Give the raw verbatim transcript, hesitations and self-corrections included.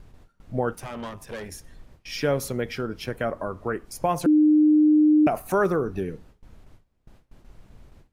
more time on today's show, so make sure to check out our great sponsor. Without further ado,